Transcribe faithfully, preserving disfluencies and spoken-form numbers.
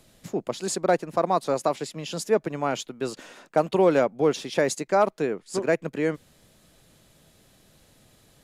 Фу, пошли собирать информацию, оставшись в меньшинстве, понимая, что без контроля большей части карты сыграть на приеме